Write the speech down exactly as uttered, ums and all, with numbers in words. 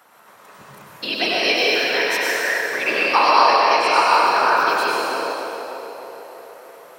Even if reading all of it is often not easy.